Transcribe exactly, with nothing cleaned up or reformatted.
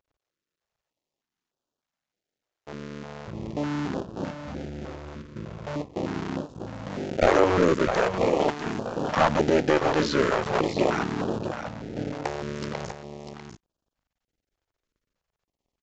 I don't know the devil. Probably didn't deserve what he got.